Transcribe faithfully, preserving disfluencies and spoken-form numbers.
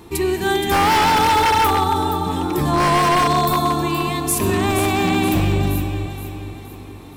To the Lord, glory and strength,